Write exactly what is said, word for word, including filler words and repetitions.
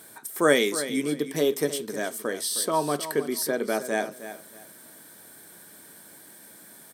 phrase. phrase. You need to pay attention to that phrase. So much could be said about that.